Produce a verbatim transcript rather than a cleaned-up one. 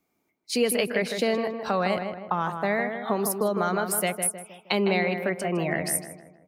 She is a Christian poet, author, homeschool mom of six, and married for ten years.